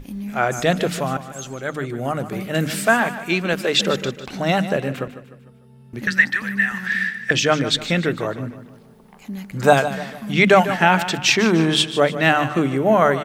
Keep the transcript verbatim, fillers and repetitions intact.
identify as whatever you want to be. And in fact, even if they start to plant that information, because they do it now as young as kindergarten, that you don't have to choose right now who you are.